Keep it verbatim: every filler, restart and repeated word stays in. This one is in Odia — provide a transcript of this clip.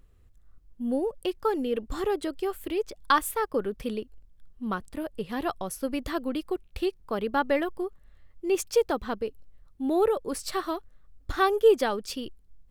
ମୁଁ ଏକ ନିର୍ଭରଯୋଗ୍ୟ ଫ୍ରିଜ୍ ଆଶା କରୁଥିଲି, ମାତ୍ର ଏହାର ଅସୁବିଧାଗୁଡ଼ିକୁ ଠିକ୍ କରିବା ବେଳକୁ ନିଶ୍ଚିତ ଭାବେ ମୋର ଉତ୍ସାହ ଭାଙ୍ଗିଯାଉଛି।